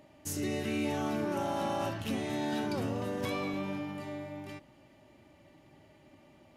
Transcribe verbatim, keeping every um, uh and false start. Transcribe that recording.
City on rock and roll.